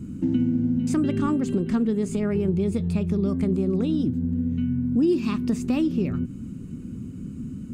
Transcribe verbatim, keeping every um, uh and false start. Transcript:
Some of the congressmen come to this area and visit, take a look, and then leave. We have to stay here.